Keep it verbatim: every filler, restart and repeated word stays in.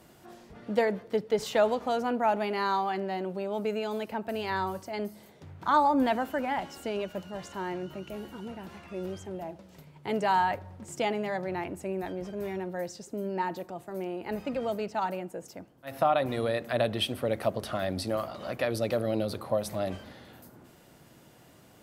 There, th this show will close on Broadway now, and then we will be the only company out. And I'll, I'll never forget seeing it for the first time and thinking, oh my God, that could be me someday. And uh, standing there every night and singing that Music in the Mirror number is just magical for me, and I think it will be to audiences too. I thought I knew it. I'd auditioned for it a couple times. You know, like I was like, everyone knows a chorus line.